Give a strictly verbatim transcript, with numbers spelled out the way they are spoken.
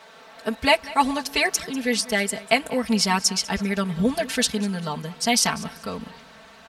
Een plek waar honderdveertig universiteiten en organisaties uit meer dan honderd verschillende landen zijn samengekomen.